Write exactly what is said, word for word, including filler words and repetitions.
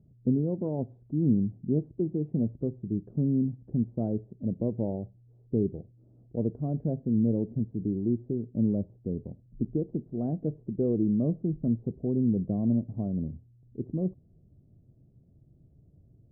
In the overall scheme, the exposition is supposed to be clean, concise, and above all, stable, while the contrasting middle tends to be looser and less stable. It gets its lack of stability mostly from supporting the dominant harmony. It's most